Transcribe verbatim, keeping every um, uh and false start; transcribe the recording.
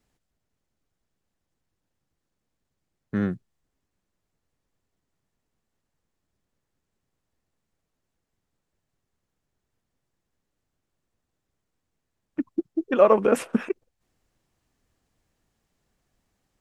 امم. ايه القرف ده يا اسطى؟